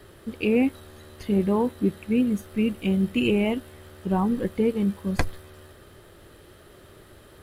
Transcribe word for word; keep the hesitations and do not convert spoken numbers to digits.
A trade-off between speed, anti-air, ground attack and cost.